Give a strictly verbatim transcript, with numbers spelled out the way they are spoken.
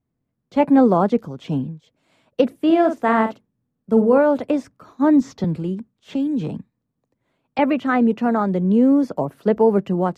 technological change. It feels that the world is constantly changing. Every time you turn on the news or flip over to watch